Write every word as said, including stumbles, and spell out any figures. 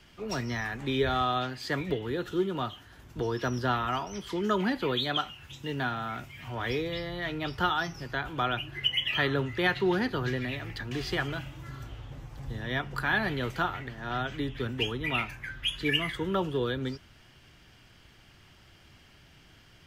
Cũng ở nhà đi uh, xem bổi các thứ, nhưng mà bổi tầm giờ nó cũng xuống nông hết rồi anh em ạ. Nên là hỏi anh em thợ ấy, người ta cũng bảo là thay lồng te tua hết rồi, nên là em chẳng đi xem nữa. Thì em cũng khá là nhiều thợ để uh, đi tuyển bổi, nhưng mà chim nó xuống nông rồi mình